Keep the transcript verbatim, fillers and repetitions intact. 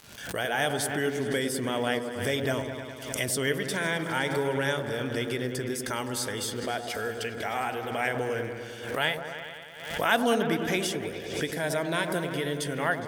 right? I have a spiritual base in my life. They don't. And so every time I go around them, they get into this conversation about church and God and the Bible, and right? Well, I've learned to be patient with it because I'm not going to get into an argument.